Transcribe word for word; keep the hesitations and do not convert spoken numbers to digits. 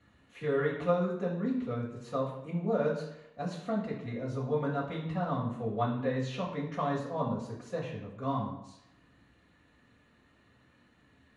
Fury clothed and reclothed itself in words as frantically as a woman up in town for one day's shopping tries on a succession of garments.